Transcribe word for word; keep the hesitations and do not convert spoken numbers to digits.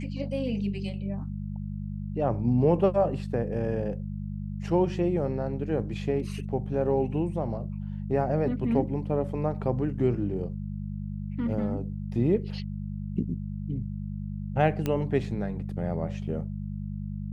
fikri değil gibi geliyor. Ya moda işte e, çoğu şeyi yönlendiriyor. Bir şey popüler olduğu zaman ya Hı evet bu hı, toplum tarafından kabul görülüyor hı e, hı. deyip herkes onun peşinden gitmeye başlıyor.